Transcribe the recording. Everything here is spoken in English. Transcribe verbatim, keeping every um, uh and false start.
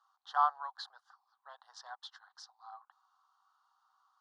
John Rokesmith read his abstracts aloud.